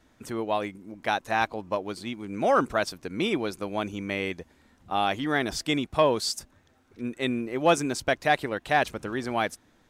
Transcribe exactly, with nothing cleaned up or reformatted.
to it while he got tackled, but was even more impressive to me was the one he made. Uh, he ran a skinny post, and, and it wasn't a spectacular catch, but the reason why it's